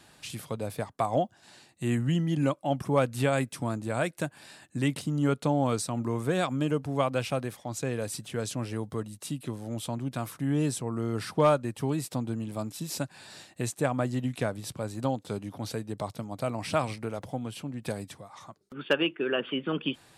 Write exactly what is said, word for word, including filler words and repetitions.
chiffre d'affaires par an et huit mille emplois directs ou indirects. Les clignotants semblent au vert, mais le pouvoir d'achat des Français et la situation géopolitique vont sans doute influer sur le choix des touristes en deux mille vingt-six. Esther Maillet-Lucas, vice-présidente du conseil départemental en charge de la promotion du territoire. Vous savez que la saison qui